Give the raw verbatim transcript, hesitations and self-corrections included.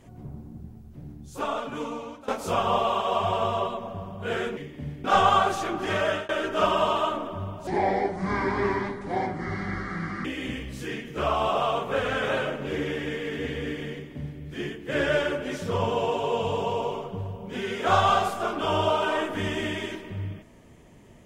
Salutat sam, emi naszym biedam, Sowietami, i всегда верны. Теперь ничто не остановит.